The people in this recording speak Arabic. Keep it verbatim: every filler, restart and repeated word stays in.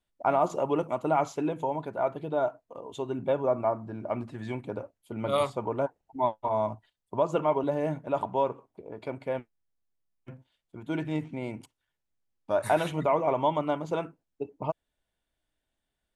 انا اصلا بقول لك انا طالع على السلم، فماما كانت قاعده كده قصاد الباب وعند عند ال- عند التلفزيون كده في المجلس، اه. فبقول لها ماما، فبهزر معاها بقول لها ايه إيه الاخبار، كام كام، فبتقول اتنين اتنين. فانا مش متعود على ماما انها مثلا